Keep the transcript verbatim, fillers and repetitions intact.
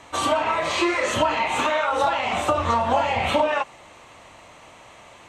Swag shit, swag, swag, swag, swag, swag.